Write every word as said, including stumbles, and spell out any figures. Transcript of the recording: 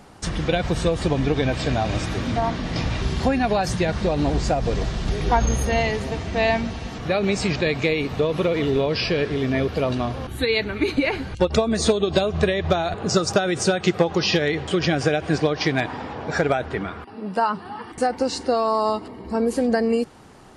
U braku sa osobom druge nacionalnosti? Da. Ko je na vlasti aktualno u Saboru? H D Z, S D P. Da li misliš da je gej dobro ili loše ili neutralno? Svejedno mi je. Po tome sudu, da li treba zaustaviti svaki pokušaj suđenja za ratne zločine Hrvatima? Da, zato što pa mislim da ni